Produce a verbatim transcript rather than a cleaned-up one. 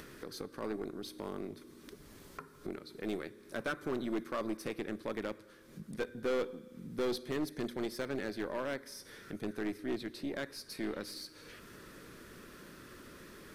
So it probably wouldn't respond. Who knows? Anyway, at that point, you would probably take it and plug it up. The, the, those pins, pin twenty-seven as your R X and pin thirty-three as your T X, to a